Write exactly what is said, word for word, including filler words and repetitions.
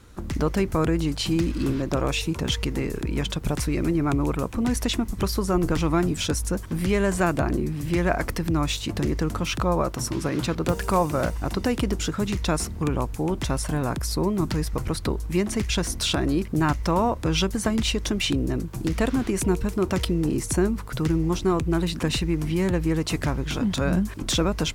Do tej pory dzieci i my dorośli też, kiedy jeszcze pracujemy, nie mamy urlopu, no jesteśmy po prostu zaangażowani wszyscy w wiele zadań, w wiele aktywności. To nie tylko szkoła, to są zajęcia dodatkowe. A tutaj, kiedy przychodzi czas urlopu, czas relaksu, no to jest po prostu więcej przestrzeni na to, żeby zająć się czymś innym. Internet jest na pewno takim miejscem, w którym można odnaleźć dla siebie wiele, wiele ciekawych rzeczy. Mhm. I trzeba też